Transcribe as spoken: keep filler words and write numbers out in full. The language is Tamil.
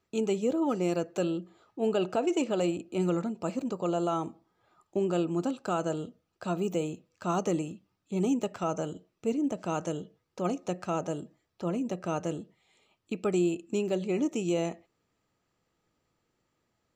இந்த இரவு நேரத்தில் உங்கள் கவிதைகளை எங்களுடன் பகிர்ந்து கொள்ளலாம். உங்கள் முதல் காதல், கவிதை, காதலி, இணைந்த காதல், பிரிந்த காதல், தொலைத்த காதல், தொலைந்த காதல், இப்படி நீங்கள் எழுதிய